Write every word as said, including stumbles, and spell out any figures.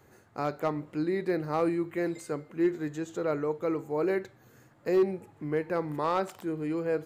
uh, complete and how you can complete register a local wallet in MetaMask. You have